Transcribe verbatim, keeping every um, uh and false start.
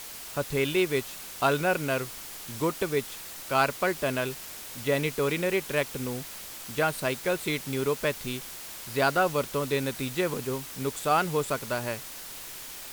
ਹਥੇਲੀ ਵਿੱਚ ulnar nerve, ਗੁੱਟ ਵਿੱਚ ਕਾਰਪਲ ਟਨਲ, ਜੈਨੀਟੋਰੀਨਰੀ ਟ੍ਰੈਕਟ ਨੂੰ ਜਾਂ ਸਾਈਕਲ ਸੀਟ ਨਿਊਰੋਪੈਥੀ ਜ਼ਿਆਦਾ ਵਰਤੋਂ ਦੇ ਨਤੀਜੇ ਵਜੋਂ ਨੁਕਸਾਨ ਹੋ ਸਕਦਾ ਹੈ।